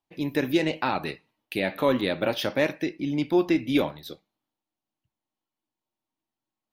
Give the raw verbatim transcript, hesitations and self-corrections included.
interviene Ade, che accoglie a braccia aperte il nipote Dioniso.